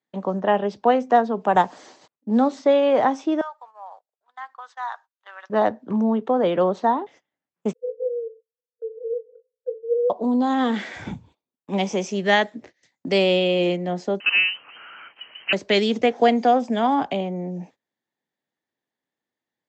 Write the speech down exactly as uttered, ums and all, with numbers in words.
encontrar respuestas o para, no sé, ha sido como una cosa de verdad muy poderosa. Es una necesidad de nosotros, pues, pedirte cuentos, ¿no? En